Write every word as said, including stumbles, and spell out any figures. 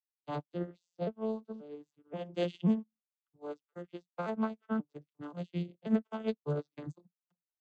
After several delays, the rendition was purchased by Micron Technology and the project was cancelled.